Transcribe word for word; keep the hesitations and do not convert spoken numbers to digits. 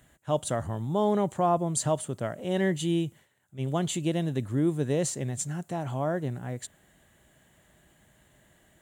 helps our hormonal problems, helps with our energy. I mean, once you get into the groove of this, and it's not that hard, and I